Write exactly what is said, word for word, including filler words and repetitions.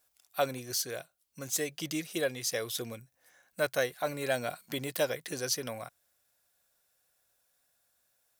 आंनि गोसोआ मोनसे गिदिर हिरानि सायावसोमोन, नाथाय आंनि रांआ बेनि थाखाय थोजासे नङा।